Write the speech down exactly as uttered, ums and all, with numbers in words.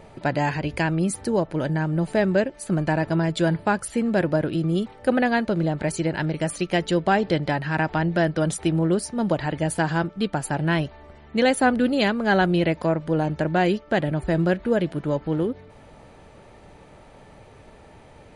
pada hari Kamis dua puluh enam November, sementara kemajuan vaksin baru-baru ini, kemenangan pemilihan Presiden Amerika Serikat Joe Biden dan harapan bantuan stimulus membuat harga saham di pasar naik. Nilai saham dunia mengalami rekor bulan terbaik pada November dua ribu dua puluh